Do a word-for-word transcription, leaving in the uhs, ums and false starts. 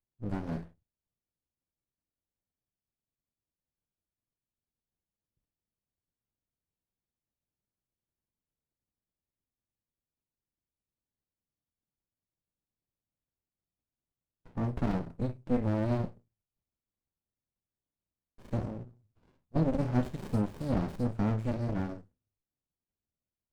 Hı. Kanka ilk bir böyle hani bir hafif görsün ya aslında sana bir şey değil yani.